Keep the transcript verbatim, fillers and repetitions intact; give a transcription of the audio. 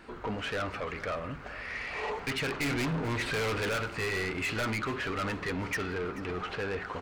cómo se han fabricado, ¿no? Richard Irving, un historiador del arte islámico, que seguramente muchos de, de ustedes